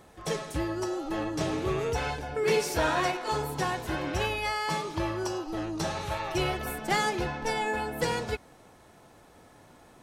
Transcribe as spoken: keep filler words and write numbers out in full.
to do. Recycle starts with me and you. Kids, tell your parents and your